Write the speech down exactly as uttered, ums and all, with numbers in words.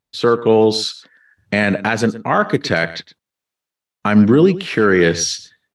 circles. And as an architect, I'm really curious